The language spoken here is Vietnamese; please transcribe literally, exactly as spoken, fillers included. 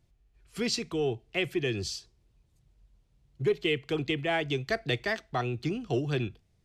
Physical evidence. Doanh nghiệp cần tìm ra những cách để các bằng chứng hữu hình